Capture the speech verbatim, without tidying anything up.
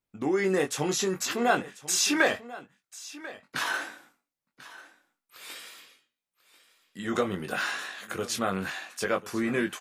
노인의 정신 착란, 치매! 유감입니다. 그렇지만 제가 부인을